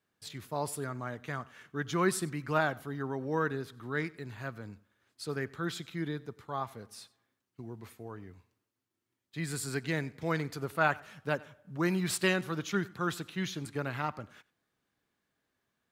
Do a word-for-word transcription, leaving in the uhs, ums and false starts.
you falsely on my account. Rejoice and be glad, for your reward is great in heaven. So they persecuted the prophets who were before you. Jesus is again pointing to the fact that when you stand for the truth, persecution is going to happen.